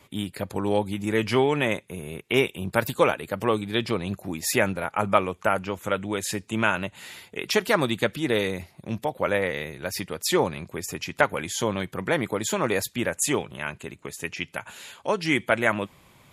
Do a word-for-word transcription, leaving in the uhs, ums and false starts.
i capoluoghi di regione e, e in particolare i capoluoghi di regione in cui si andrà al ballottaggio fra due settimane. E cerchiamo di capire un po' qual è la situazione in queste città, quali sono i problemi, quali sono le aspirazioni anche di queste città. Oggi parliamo